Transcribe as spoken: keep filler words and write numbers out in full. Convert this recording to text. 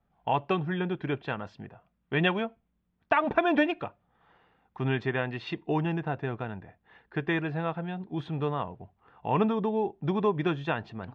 어떤 훈련도 두렵지 않았습니다. 왜냐고요? 땅 파면 되니까. 군을 제대한 지 십오 년이 다 되어가는데 그때 일을 생각하면 웃음도 나오고 어느 누구도, 누구도 믿어주지 않지만